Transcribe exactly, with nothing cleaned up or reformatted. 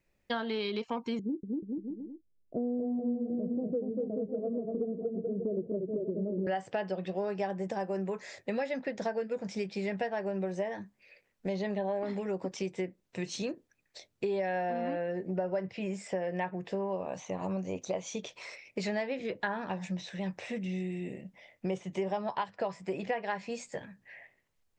Dans les, les fantaisies. Me lasse pas de regarder Dragon Ball. Mais moi, j'aime que Dragon Ball quand il est petit. J'aime pas Dragon Ball Z, mais j'aime Dragon Ball quand il était petit. Et Mhm. euh, bah One Piece, euh, Naruto, euh, c'est vraiment des classiques. Et j'en avais vu un, alors je me souviens plus du. Mais c'était vraiment hardcore, c'était hyper graphiste.